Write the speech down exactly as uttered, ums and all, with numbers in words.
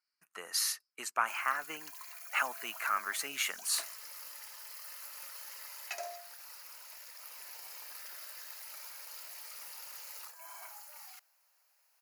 this is by having healthy conversations.